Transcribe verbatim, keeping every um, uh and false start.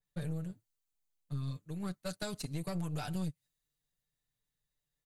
Vậy luôn á. Ờ đúng rồi, tao, tao chỉ đi qua một đoạn thôi.